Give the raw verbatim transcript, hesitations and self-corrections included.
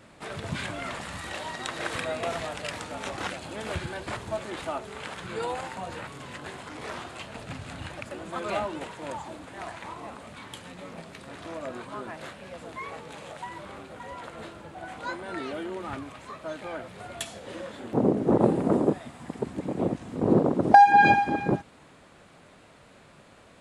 Joo. Se meni jo junaan nyt, tai toi.